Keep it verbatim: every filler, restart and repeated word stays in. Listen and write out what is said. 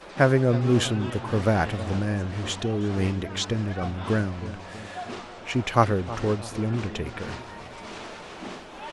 Having unloosened the cravat of the man who still remained extended on the ground, she tottered towards the undertaker.